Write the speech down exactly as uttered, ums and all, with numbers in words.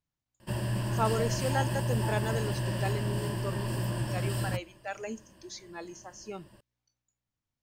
Favoreció la alta temprana del hospital en un entorno comunitario para evitar la institucionalización.